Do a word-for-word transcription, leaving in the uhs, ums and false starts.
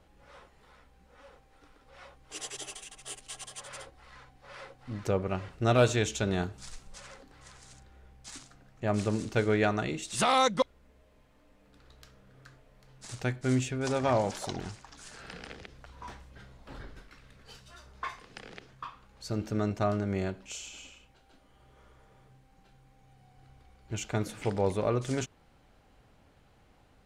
Dobra, na razie jeszcze nie. Ja mam do tego Jana iść? To tak by mi się wydawało w sumie. Sentymentalny miecz. Mieszkańców obozu, ale tu miesz...